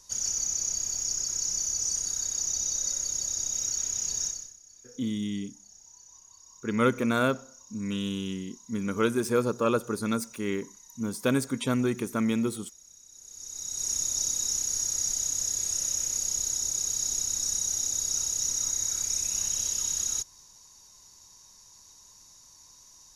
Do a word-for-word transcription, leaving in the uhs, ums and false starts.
Y primero que nada, mi, mis mejores deseos a todas las personas que nos están escuchando y que están viendo sus...